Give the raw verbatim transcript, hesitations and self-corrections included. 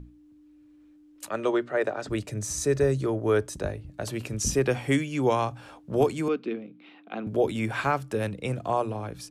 And Lord, we pray that as we consider your word today, as we consider who you are, what you are doing, and what you have done in our lives,